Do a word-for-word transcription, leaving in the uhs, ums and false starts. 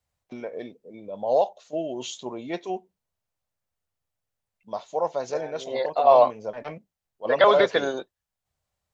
مواقفه واسطوريته محفوره في اذهان الناس ومرتبطه بيهم من زمان، ولا جوده ال...